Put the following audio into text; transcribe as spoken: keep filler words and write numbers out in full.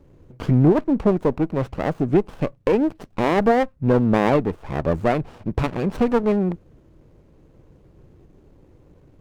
Knotenpunkt der Brückner Straße wird verengt, aber normal befahrbar sein. Ein paar Einschränkungen